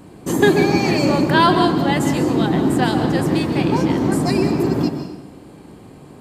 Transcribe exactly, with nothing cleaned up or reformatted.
So God will bless you one, so just be patient.